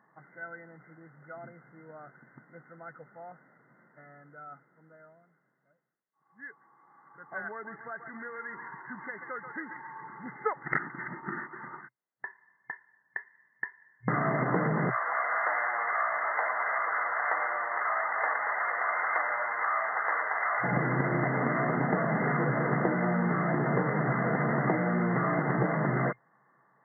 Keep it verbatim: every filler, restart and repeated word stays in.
Australian introduced Johnny to uh, Mister Michael Foss, and uh, from there on, right? Yeah. Unworthy slash humility, two K thirteen. What's up?